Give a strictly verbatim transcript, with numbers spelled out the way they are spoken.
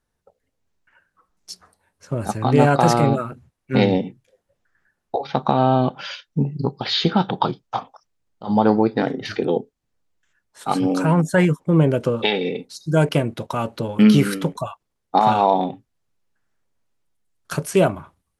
そうなんですよ。なかで、いや、確かになか、まあ、うん。えー大阪、ねどっか滋賀とか行ったのかなあんまり覚えてないんですけど、あそうですね。関の、西方面だと、え滋賀県とか、あーうと岐阜とん、かが、ああ、勝山。